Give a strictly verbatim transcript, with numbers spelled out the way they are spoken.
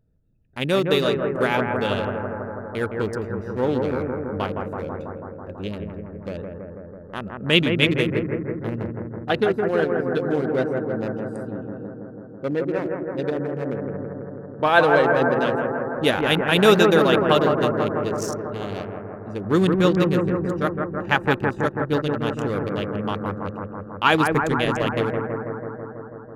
I know they like grab the air quotes controller by the throat at the end, but I don't know. Maybe maybe they did. I think it's more a bit more aggressive than that just scene. But maybe not. Maybe I'm remembering. By the way, maybe not. Yeah, I I know that they're like huddled in like this uh, is it ruined building? Is it construct, halfway constructed building? I'm not sure, but like in mock I was picturing it as like they were